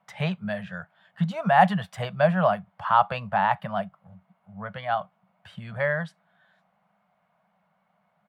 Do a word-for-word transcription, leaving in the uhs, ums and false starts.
tape measure. Could you imagine a tape measure like popping back and like ripping out pube hairs?